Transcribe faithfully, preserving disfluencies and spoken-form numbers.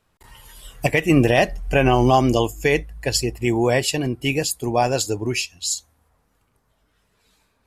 Aquest indret pren el nom del fet que s'hi atribueixen antigues trobades de bruixes.